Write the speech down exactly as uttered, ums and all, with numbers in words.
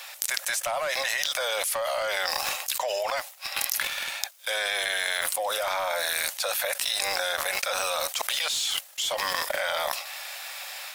Det, det starter egentlig helt øh, før øh, corona, øh, hvor jeg har øh, taget fat i en øh, ven, der hedder Tobias, som er